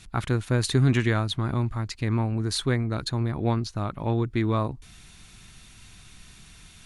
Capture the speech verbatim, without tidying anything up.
After the first two hundred yards, my own party came on with a swing that told me at once that all would be well.